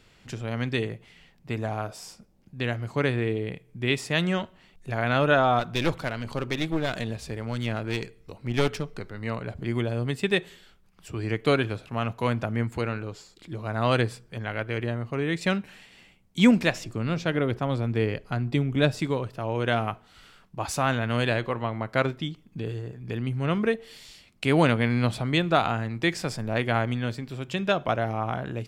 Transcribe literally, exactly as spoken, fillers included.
Muchos obviamente de las, de las mejores de, de ese año. La ganadora del Oscar a Mejor Película en la ceremonia de dos mil ocho, que premió las películas de dos mil siete. Sus directores, los hermanos Coen, también fueron los, los ganadores en la categoría de Mejor Dirección. Y un clásico, ¿no? Ya creo que estamos ante, ante un clásico, esta obra basada en la novela de Cormac McCarthy de, del mismo nombre, que bueno, que nos ambienta en Texas en la década de mil novecientos ochenta para la,